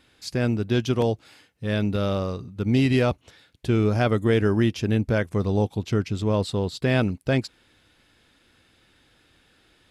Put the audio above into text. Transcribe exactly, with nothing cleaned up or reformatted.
extend the digital and uh, the media to have a greater reach and impact for the local church as well. So, Stan, thanks.